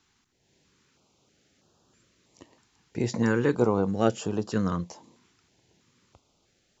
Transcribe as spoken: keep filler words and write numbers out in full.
песня аллегровой младший лейтенант